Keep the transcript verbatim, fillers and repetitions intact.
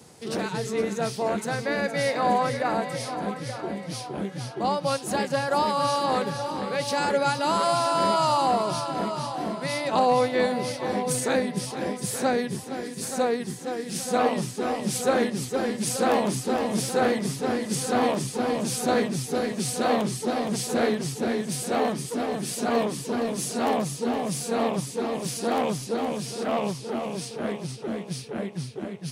عزیز فاطمه می آید با منتظران به کربلا می آید سید سید سید سید سید سید سید سید سید سید سید سید